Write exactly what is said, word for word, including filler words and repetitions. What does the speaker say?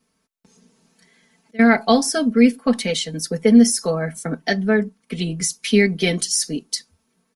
There are also brief quotations within the score from Edvard Grieg's Peer Gynt suite.